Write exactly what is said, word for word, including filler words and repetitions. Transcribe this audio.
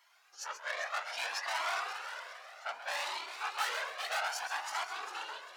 sampai akhir sekarang, sampai apa yang kita rasakan saat ini.